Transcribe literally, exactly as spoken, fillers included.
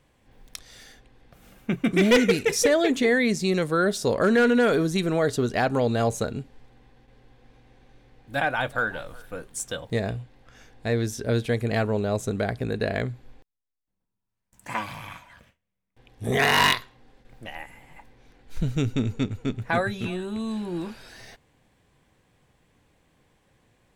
Maybe. Sailor Jerry's Universal. Or no, no, no. It was even worse. It was Admiral Nelson. That I've heard of, but still. Yeah. I was I was drinking Admiral Nelson back in the day. How are you?